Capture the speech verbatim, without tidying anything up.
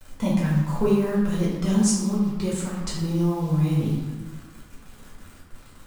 think I'm queer, but it does look different to me already.